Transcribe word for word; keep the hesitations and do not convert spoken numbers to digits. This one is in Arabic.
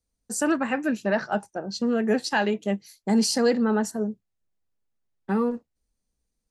بس انا بحب الفراخ اكتر عشان ما اكذبش عليك يعني. يعني الشاورما مثلا. اه.